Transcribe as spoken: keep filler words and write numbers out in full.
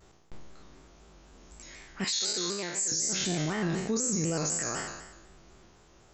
а что ты у меня слушай нормально вкусно и ласково.